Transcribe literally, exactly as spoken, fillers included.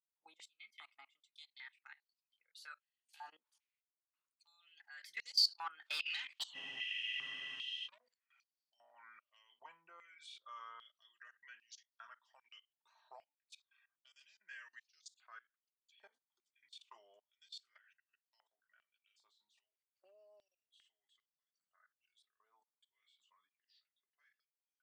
we just need an internet connection to get Nash files on the computer. So um, on, uh, to do this on a Mac, on uh, Windows, uh, I would recommend using Anaconda Prompt, and then in there we just type pip install, and this is actually a pretty powerful command that lets us install all sorts of Python packages that are available to us as one of the huge strengths of Python.